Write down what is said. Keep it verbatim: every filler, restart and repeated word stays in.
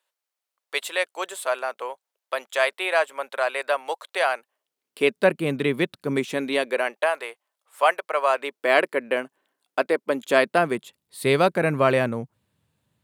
ਪਿਛਲੇ ਕੁਝ ਸਾਲਾਂ ਤੋਂ ਪੰਚਾਇਤੀ ਰਾਜ ਮੰਤਰਾਲੇ ਦਾ ਮੁੱਖ ਧਿਆਨ ਖੇਤਰ ਕੇਂਦਰੀ ਵਿੱਤ ਕਮਿਸ਼ਨ ਦੀਆਂ ਗਰਾਂਟਾਂ ਦੇ ਫੰਡ ਪ੍ਰਵਾਹ ਦੀ ਪੈੜ ਕੱਢਣ ਅਤੇ ਪੰਚਾਇਤਾਂ ਵਿੱਚ ਸੇਵਾ ਕਰਨ ਵਾਲਿਆਂ ਨੂੰ